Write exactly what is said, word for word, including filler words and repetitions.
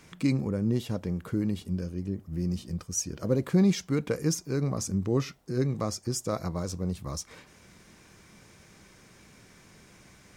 ging oder nicht, hat den König in der Regel wenig interessiert. Aber der König spürt, da ist irgendwas im Busch, irgendwas ist da, er weiß aber nicht was.